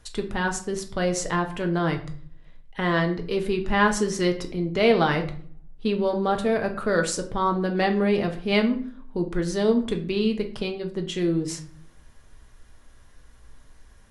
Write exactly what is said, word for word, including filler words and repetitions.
to pass this place after night, and if he passes it in daylight, he will mutter a curse upon the memory of him who presumed to be the King of the Jews.